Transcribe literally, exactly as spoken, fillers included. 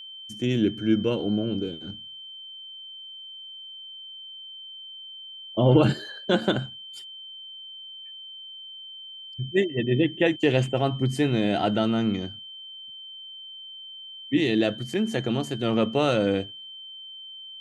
C'était le plus bas au monde. Ah ouais. Tu sais, il y a déjà quelques restaurants de poutine euh, à Da Nang. Oui, la poutine, ça commence à être un repas. euh,